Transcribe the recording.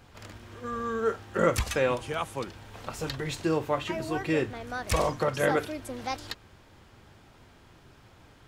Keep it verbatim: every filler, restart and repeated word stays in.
Fail. Be careful. I said be still before I shoot I this little kid. Oh god damn it.